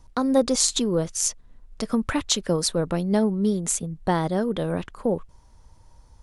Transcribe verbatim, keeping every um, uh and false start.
Under the Stuarts, the Comprachicos were by no means in bad odor at court.